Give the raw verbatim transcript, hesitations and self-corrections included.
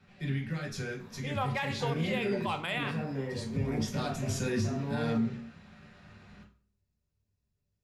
It'd be great to to นี่ get ลองแก้ที่ตัวพี่เองดูก่อนไหมอ่ะ Just boring start to the season. Um,